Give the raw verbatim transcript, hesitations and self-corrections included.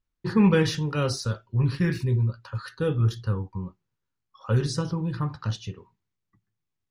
Энэхэн байшингаас үнэхээр л нэгэн тохитой буйртай өвгөн хоёр залуугийн хамт гарч ирэв.